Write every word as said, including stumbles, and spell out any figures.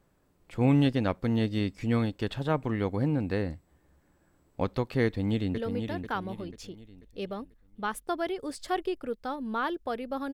좋은 얘기 나쁜 얘기 균형 있게 찾아보려고 했는데 어떻게 된 일인지 kilometre କାମ ହୋଇଛି ଏବଂ ବାସ୍ତବରେ ଉତ୍ସର୍ଗୀକୃତ ମାଲ ପରିବହନ